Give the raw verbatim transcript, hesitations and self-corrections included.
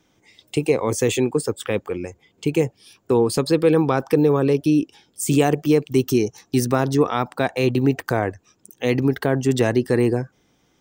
ठीक है, और सेशन को सब्सक्राइब कर लें। ठीक है, तो सबसे पहले हम बात करने वाले हैं कि सीआरपीएफ देखिए इस बार जो आपका एडमिट कार्ड एडमिट कार्ड जो जारी करेगा,